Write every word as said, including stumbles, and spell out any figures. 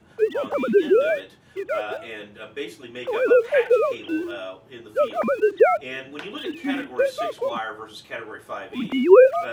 on the end of it uh, and uh, basically make a, a patch cable uh, in the field. And when you look at Category six wire versus Category five E, uh,